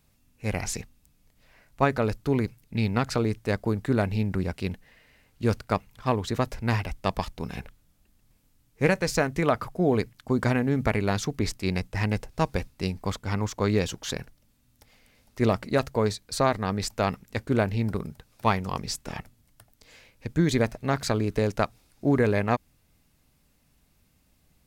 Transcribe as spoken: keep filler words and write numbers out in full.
heräsi. Paikalle tuli niin naksaliittejä kuin kylän hindujakin, jotka halusivat nähdä tapahtuneen. Herätessään Tilak kuuli, kuinka hänen ympärillään supistiin, että hänet tapettiin, koska hän uskoi Jeesukseen. Tilak jatkoi saarnaamistaan ja kylän hindun vainoamistaan. He pyysivät naksaliiteilta uudelleen